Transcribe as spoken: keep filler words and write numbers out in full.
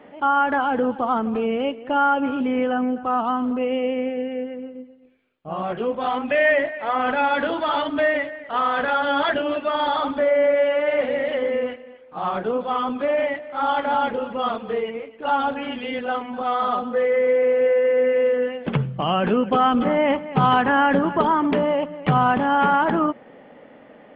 ஆடாடு பாம்பே காவிலிளம் பாம்பே ஆடு பாம்பே ஆடாடு பாம்பே ஆடாடு பாம்பே ஆடு பாம்பே ஆடாடு பாம்பே காவிலிளம் பாம்பே ஆடு பாம்பே ஆடாடு பாம்பே ஆடாடு